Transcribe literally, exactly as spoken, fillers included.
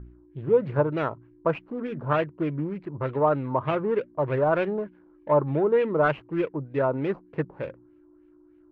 ये झरना पश्चिमी घाट के बीच भगवान महावीर अभयारण्य और मोनेम राष्ट्रीय उद्यान में स्थित है।